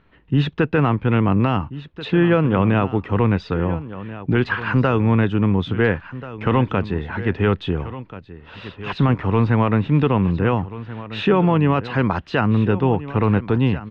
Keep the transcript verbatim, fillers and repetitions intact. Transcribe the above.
이십 대 때 남편을 만나 칠 년 연애하고 결혼했어요. 늘 잘한다 응원해주는 모습에 결혼까지 하게 되었지요. 하지만 결혼 생활은 힘들었는데요. 시어머니와 잘 맞지 않는데도 결혼했더니